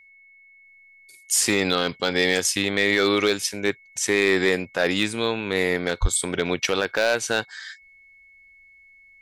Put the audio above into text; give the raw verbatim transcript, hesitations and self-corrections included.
Sí, no, en pandemia sí me dio duro el sende- sedentarismo, me, me acostumbré mucho a la casa.